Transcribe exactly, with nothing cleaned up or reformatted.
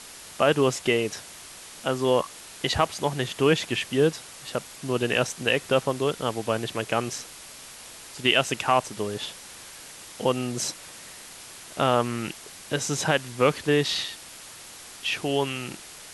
Baldur's Gate. Also, ich habe es noch nicht durchgespielt. Ich habe nur den ersten Eck davon durch. Ah, wobei nicht mal ganz. So die erste Karte durch. Und ähm, es ist halt wirklich schon